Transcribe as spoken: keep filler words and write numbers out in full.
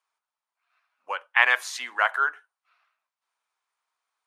what, N F C record?